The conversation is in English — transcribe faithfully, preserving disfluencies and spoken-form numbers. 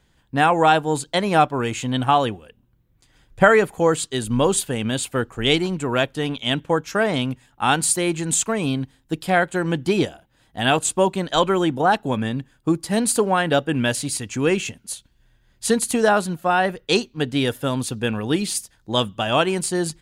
now rivals any operation in Hollywood. Perry, of course, is most famous for creating, directing, and portraying on stage and screen the character Medea, an outspoken elderly black woman who tends to wind up in messy situations. Since two thousand five, eight Medea films have been released, loved by audiences,